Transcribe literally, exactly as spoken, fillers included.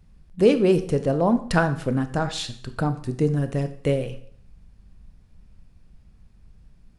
They waited a long time for Natasha to come to dinner that day.